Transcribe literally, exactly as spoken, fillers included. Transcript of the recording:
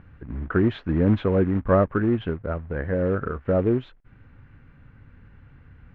increase the insulating properties of, of the hair or feathers.